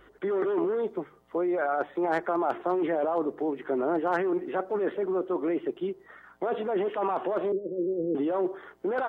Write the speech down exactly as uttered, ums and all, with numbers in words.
piorou muito, foi assim a reclamação em geral do povo de Canaã. Já, reuni, já conversei com o doutor Gleice aqui, antes da gente tomar posse, a gente vai fazer uma reunião. Primeira